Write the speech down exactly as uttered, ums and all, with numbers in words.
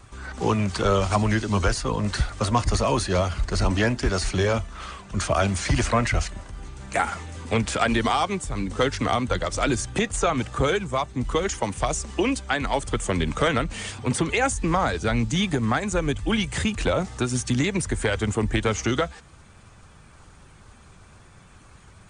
und äh, harmoniert immer besser. Und was macht das aus? Ja, das Ambiente, das Flair und vor allem viele Freundschaften. Ja, und an dem Abend, am Kölschen Abend, da gab es alles. Pizza mit Köln-Wappen, Kölsch vom Fass und einen Auftritt von den Kölnern. Und zum ersten Mal sangen die gemeinsam mit Uli Kriegler, das ist die Lebensgefährtin von Peter Stöger,